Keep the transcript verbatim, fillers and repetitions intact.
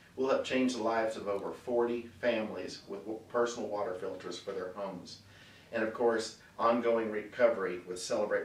We'll help change the lives of over forty families with personal water filters for their homes. And of course, ongoing recovery with Celebrate